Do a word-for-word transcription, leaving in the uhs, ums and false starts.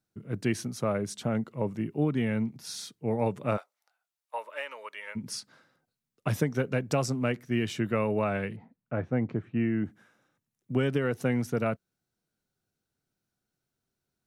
a decent sized chunk of the audience or of a of an audience, I think that that doesn't make the issue go away. I think if you, where there are things that are